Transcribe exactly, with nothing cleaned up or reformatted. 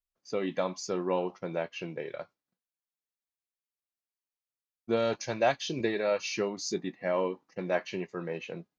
So it dumps the raw transaction data. The transaction data shows the detailed transaction information.